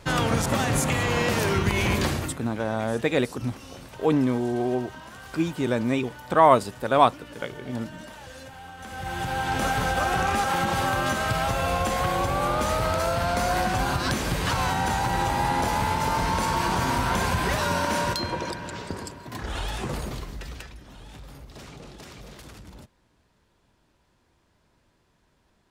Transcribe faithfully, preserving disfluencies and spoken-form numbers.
kuna tegelikult noh, on ju kõigile neutraalsetele vaatajatele